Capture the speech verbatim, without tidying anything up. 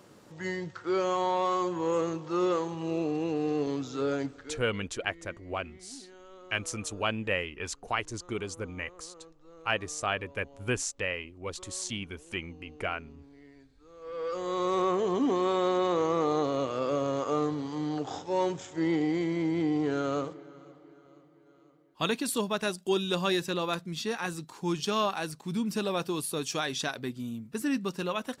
Determined to act at once, and since one day is quite as good as the next, I decided that this day was to see the thing begun. حالا که صحبت از قله های تلاوت میشه، از کجا، از کدوم تلاوت استاد شعیع بگیم؟ بذارید با تلاوت